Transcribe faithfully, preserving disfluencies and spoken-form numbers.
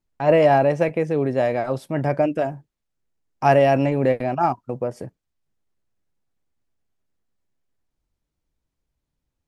अरे यार ऐसा कैसे उड़ जाएगा, उसमें ढक्कन तो है। अरे यार नहीं उड़ेगा ना ऊपर से।